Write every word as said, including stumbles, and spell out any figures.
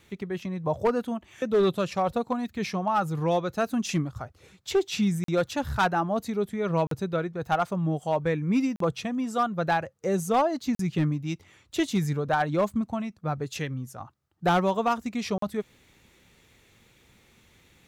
که بشینید با خودتون دو دو تا چهار تا کنید که شما از رابطتون چی میخواید، چه چیزی یا چه خدماتی رو توی رابطه دارید به طرف مقابل میدید، با چه میزان و در ازای چیزی که میدید چه چیزی رو دریافت میکنید و به چه میزان. در واقع وقتی که شما توی